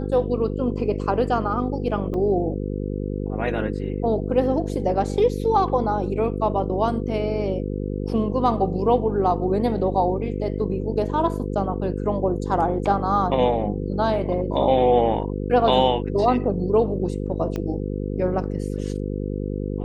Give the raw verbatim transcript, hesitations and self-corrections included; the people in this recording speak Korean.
문화적으로 좀 되게 다르잖아, 한국이랑도. 아, 많이 다르지. 어, 그래서 혹시 내가 실수하거나 이럴까 봐 너한테 궁금한 거 물어보려고. 왜냐면 너가 어릴 때 또 미국에 살았었잖아. 그래, 그런 걸 잘 알잖아. 어, 미국 문화에 대해서. 어, 그래가지고 어, 그치. 너한테 물어보고 싶어가지고 연락했어.